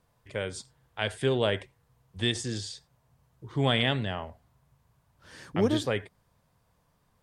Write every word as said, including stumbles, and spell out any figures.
because I feel like this is who I am now. I'm what just if, like,